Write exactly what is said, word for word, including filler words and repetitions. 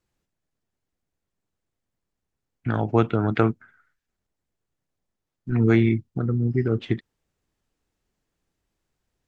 हाँ वो तो मतलब वही मतलब मूवी तो अच्छी थी।